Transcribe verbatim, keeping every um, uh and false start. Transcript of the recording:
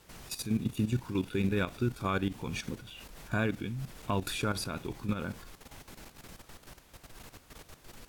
Meclis'in ikinci kurultayında yaptığı tarihi konuşmadır. Her gün altışar saat okunarak